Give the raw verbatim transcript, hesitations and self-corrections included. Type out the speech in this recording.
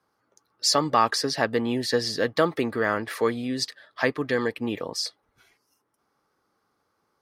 Some boxes have been used as a dumping ground for used hypodermic needles.